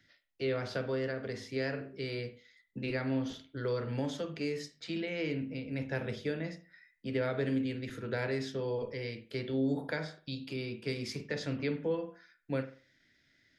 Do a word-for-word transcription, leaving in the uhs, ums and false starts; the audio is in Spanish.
eh, vas a poder apreciar, eh, digamos, lo hermoso que es Chile en, en estas regiones y te va a permitir disfrutar eso eh, que tú buscas y que, que hiciste hace un tiempo. Bueno.